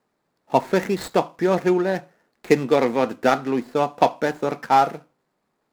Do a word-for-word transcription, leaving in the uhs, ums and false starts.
Hoffech chi stopio rhywle cyn gorfod dadlwytho popeth o'r car?